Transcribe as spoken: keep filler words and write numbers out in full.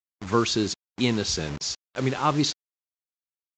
versus innocence. I mean, obviously,